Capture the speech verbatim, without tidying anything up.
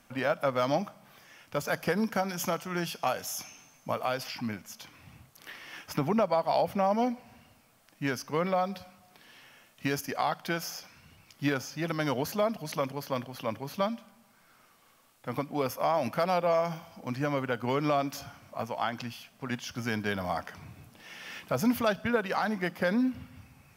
die Erderwärmung. Das erkennen kann, ist natürlich Eis, weil Eis schmilzt. Das ist eine wunderbare Aufnahme. Hier ist Grönland, hier ist die Arktis, hier ist jede Menge Russland, Russland, Russland, Russland, Russland. Dann kommt U S A und Kanada und hier haben wir wieder Grönland, also eigentlich politisch gesehen Dänemark. Das sind vielleicht Bilder, die einige kennen.